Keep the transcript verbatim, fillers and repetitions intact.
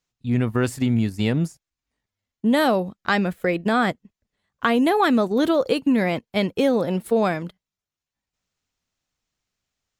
university museums? No, I'm afraid not. I know I'm a little ignorant and ill-informed.